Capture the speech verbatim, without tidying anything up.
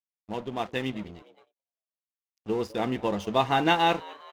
ما دو مرتبه می‌بینیم درسته هم میپاراشو و هنر